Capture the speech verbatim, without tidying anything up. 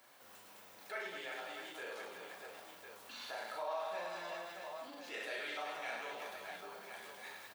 ก็ดีนะครับที่พี่เจอคนหนึ่งแต่ก็เสียใจด้วยต้องทำงานร่วมกันในงานร่วมกัน